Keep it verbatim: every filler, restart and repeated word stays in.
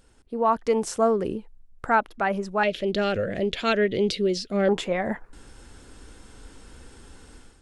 He walked in slowly, propped by his wife and daughter, and tottered into his armchair.